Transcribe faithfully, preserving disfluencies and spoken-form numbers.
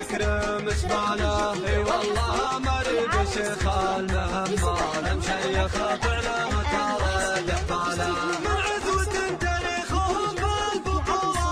كرمش معنا اي والله مريد شيخنا ما مشيخ طلع ترى دحبانا